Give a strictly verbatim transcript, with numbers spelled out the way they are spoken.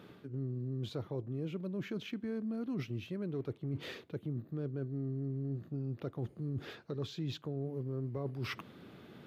zachodnie, że będą się od siebie różnić. Nie będą takimi, takim, taką rosyjską babuszką,